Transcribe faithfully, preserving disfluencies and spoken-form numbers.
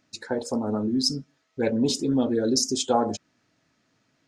Die Richtigkeit von Analysen werden nicht immer realistisch dargestellt.